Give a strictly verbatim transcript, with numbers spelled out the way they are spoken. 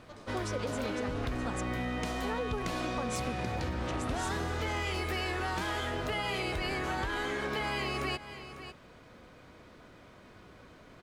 Of course it isn't exactly pleasant, but I'm going to keep on scooping just the same. Run, baby, run, baby, run, baby.